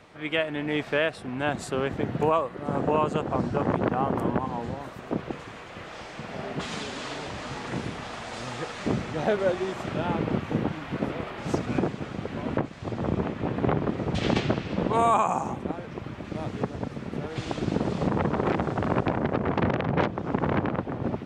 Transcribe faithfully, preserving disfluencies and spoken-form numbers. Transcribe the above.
We're getting a new face from this, so if it blow, uh, blows up, I'm ducking down no matter what. Get ready to down. Whoa!